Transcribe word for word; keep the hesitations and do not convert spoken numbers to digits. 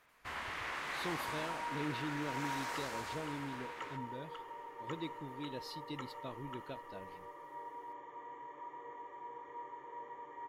Son frère, l'ingénieur militaire Jean-Émile Humbert, redécouvrit la cité disparue de Carthage.